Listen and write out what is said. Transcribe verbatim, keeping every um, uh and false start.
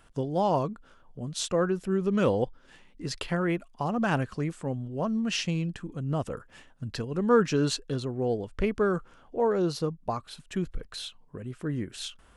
The log, once started through the mill, is carried automatically from one machine to another until it emerges as a roll of paper or as a box of toothpicks, ready for use.